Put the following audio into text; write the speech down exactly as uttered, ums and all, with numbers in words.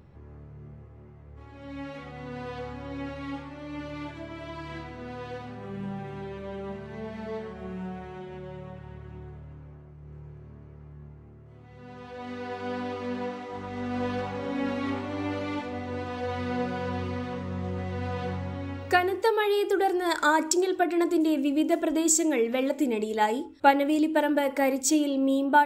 കനത്ത മഴയെ തുടർന്ന് ആറ്റിങ്ങൽ പട്ടണത്തിന്റെ വിവിധ പ്രദേശങ്ങൾ വെള്ളത്തിനടിയിലായി. പനവേലിപ്പറമ്പ്, കരിച്ചയിൽ, മീമ്പാട്